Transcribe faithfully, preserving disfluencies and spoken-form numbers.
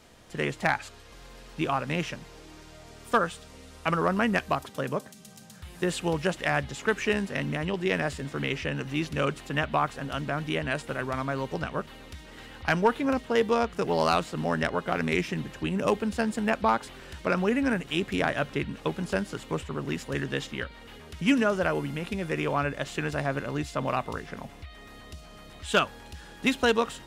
today's task, the automation. First, I'm going to run my NetBox playbook. This will just add descriptions and manual D N S information of these nodes to NetBox and Unbound D N S that I run on my local network. I'm working on a playbook that will allow some more network automation between OPNsense and NetBox, but I'm waiting on an A P I update in OPNsense that's supposed to release later this year. You know that I will be making a video on it as soon as I have it at least somewhat operational. So, these playbooks